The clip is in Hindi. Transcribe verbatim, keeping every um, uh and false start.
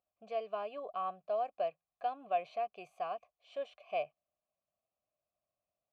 जलवायु आमतौर पर कम वर्षा के साथ शुष्क है।